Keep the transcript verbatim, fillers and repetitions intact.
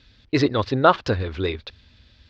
Is it not enough to have lived?